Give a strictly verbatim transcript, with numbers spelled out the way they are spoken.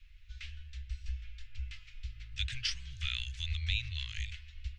The control valve on the main line